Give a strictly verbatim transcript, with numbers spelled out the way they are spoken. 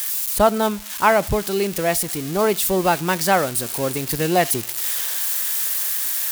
Tottenham are reportedly interested in Norwich fullback Max Aarons, according to The Athletic.